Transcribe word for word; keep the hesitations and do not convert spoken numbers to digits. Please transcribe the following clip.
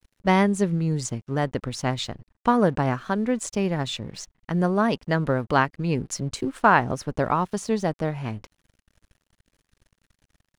Bands of music led the procession, followed by a hundred state ushers and the like number of black mutes in two files with their officers at their head.